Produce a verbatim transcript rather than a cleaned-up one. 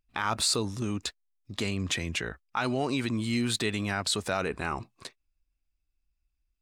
absolute game changer. I won't even use dating apps without it now.